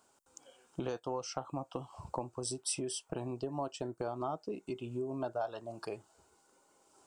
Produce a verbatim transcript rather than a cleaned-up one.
Lietuvos šachmatų kompozicijų sprendimo čempionatai ir jų medalininkai.